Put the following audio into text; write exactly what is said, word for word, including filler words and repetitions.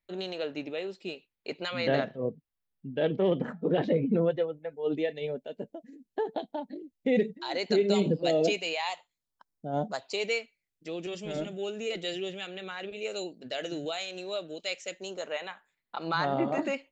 नहीं निकलती थी भाई उसकी, इतना डर मजेदार। तो डर तो होता होगा, लेकिन वो जब उसने बोल दिया नहीं होता तो फिर अरे तब फिर तो नहीं हम हंसा होगा। बच्चे थे यार, हाँ। बच्चे थे। जो जोश में उसने हाँ। बोल दिया, जस जोश में हमने मार भी लिया, तो दर्द हुआ या नहीं हुआ वो तो एक्सेप्ट नहीं कर रहे हैं ना, हम मार देते हाँ। थे।